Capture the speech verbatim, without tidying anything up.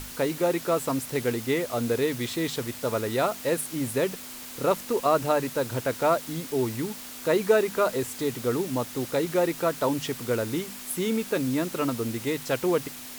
ಕೈಗಾರಿಕಾ ಸಂಸ್ಥೆಗಳಿಗೆ ಅಂದರೆ ವಿಶೇಷ ವಿತ್ತ ವಲಯ ಎಸ್ಇಝೆಡ್, ರಫ್ತು ಆಧಾರಿತ ಘಟಕ ಇಒಯು, ಕೈಗಾರಿಕಾ ಎಸ್ಟೇಟ್ಗಳು ಮತ್ತು ಕೈಗಾರಿಕಾ ಟೌನ್ಶಿಪ್ಗಳಲ್ಲಿ ಸೀಮಿತ ನಿಯಂತ್ರಣದೊಂದಿಗೆ ಚಟುವಟಿ